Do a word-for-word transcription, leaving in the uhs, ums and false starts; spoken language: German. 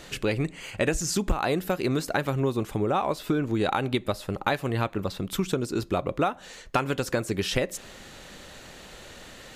sprechen. Äh, das ist super einfach. Ihr müsst einfach nur so ein Formular ausfüllen, wo ihr angebt, was für ein iPhone ihr habt und was für ein Zustand es ist, bla bla bla. Dann wird das Ganze geschätzt.